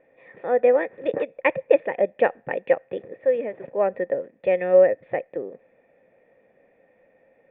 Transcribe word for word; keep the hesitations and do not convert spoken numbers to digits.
Oh, that one, it, it, I think there's like a job by job thing, so you have to go onto the general website to